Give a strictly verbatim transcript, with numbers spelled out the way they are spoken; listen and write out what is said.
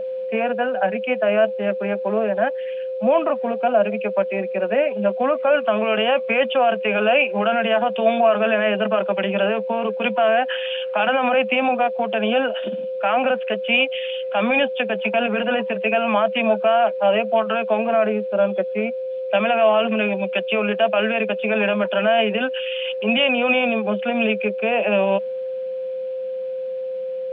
தேர்தல் அறிக்கை தயார் செய்யக்கூடிய குழு என மூன்று குழுக்கள் அறிவிக்கப்பட்டிருக்கிறது. இந்த குழுக்கள் தங்களுடைய பேச்சுவார்த்தைகளை உடனடியாக துவங்குவார்கள் என எதிர்பார்க்கப்படுகிறது. குறிப்பாக கடந்த முறை திமுக கூட்டணியில் காங்கிரஸ் கட்சி, கம்யூனிஸ்ட் கட்சிகள், விடுதலை சிறுத்தைகள், மதிமுக, அதே போன்று கொங்கு நாடு ஈஸ்வரன் கட்சி, தமிழக வாழ்முறை கட்சி உள்ளிட்ட பல்வேறு கட்சிகள் இடம்பெற்றன. இதில் இந்தியன் யூனியன் முஸ்லிம் லீக்குக்கு